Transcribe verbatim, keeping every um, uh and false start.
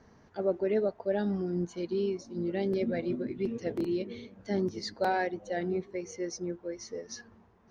Abagore bakora mu ngeri zinyuranye bari bitabiriye itangizwa rya New Faces, New Voices.